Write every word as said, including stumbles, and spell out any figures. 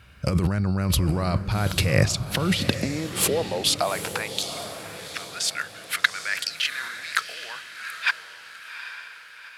of the Random Rounds with Rob podcast. First and foremost, I'd like to thank you, the listener, for coming back each and every week or